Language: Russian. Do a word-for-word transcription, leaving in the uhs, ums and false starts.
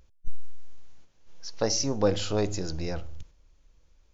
спасибо большое тебе сбер